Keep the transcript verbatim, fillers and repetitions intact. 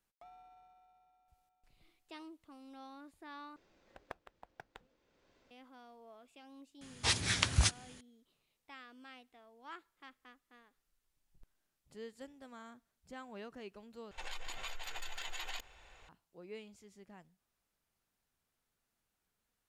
将铜锣烧，结合我相信可以大卖的，哇哈哈哈！这是真的吗？这样我又可以工作，我愿意试试看。